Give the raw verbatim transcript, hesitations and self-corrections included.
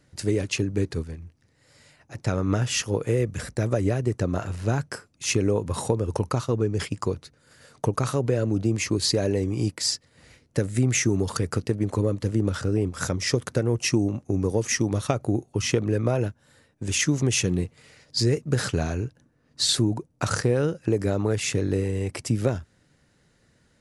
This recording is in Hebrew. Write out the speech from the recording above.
כתבי יד של בטהובן. אתה ממש רואה בכתב היד את המאבק שלו בחומר, כל כך הרבה מחיקות, כל כך הרבה עמודים שהוא עושה עליהם איקס, תווים שהוא מוחק, כותב במקומם תווים אחרים, חמשות קטנות שהוא, ומרוב שהוא מחק, הוא רושם למעלה, ושוב משנה. זה בכלל סוג אחר לגמרי של uh, כתיבה.